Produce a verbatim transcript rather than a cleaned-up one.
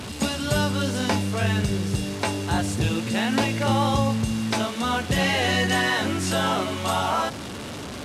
With lovers and friends, I still can recall. Some are dead and some are